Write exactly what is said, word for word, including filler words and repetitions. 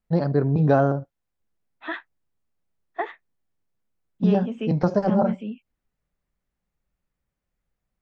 Nih hampir meninggal. Hah? Hah? Iya Iya, iya sih. Sama Interstellar. sih.